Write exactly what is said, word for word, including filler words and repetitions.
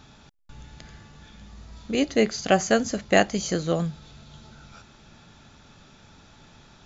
битва экстрасенсов пятый сезон